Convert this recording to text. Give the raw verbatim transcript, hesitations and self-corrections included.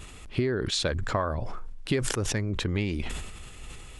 "Here," said Carl, "give the thing to me."